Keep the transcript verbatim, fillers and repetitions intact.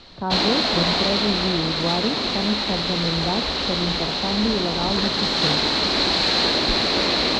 Casos d'empreses i usuaris que han estat demandats per intercanvi il·legal de fitxers.